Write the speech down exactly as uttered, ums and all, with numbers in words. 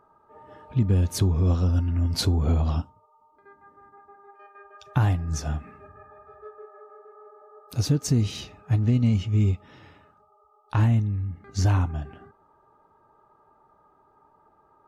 Liebe Zuhörerinnen und Zuhörer, einsam. Das hört sich ein wenig wie ein Samen.